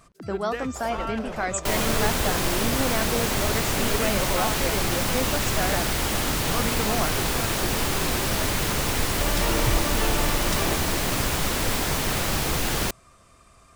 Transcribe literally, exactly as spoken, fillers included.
The welcome sight of IndyCars turning left on the Indianapolis Motor Speedway overushered in the official startup. For more.